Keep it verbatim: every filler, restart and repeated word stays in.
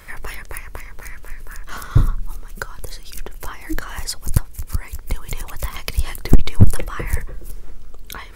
Fire, fire, fire, fire, fire, fire. Oh my god, there's a huge fire, guys. What the frick do we do? What the heck the heck do we do with the fire? I have